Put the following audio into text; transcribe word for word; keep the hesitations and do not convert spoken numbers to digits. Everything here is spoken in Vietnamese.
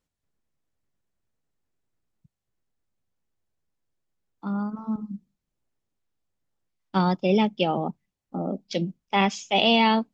Ờ, ờ, thế là kiểu ờ, chúng ta sẽ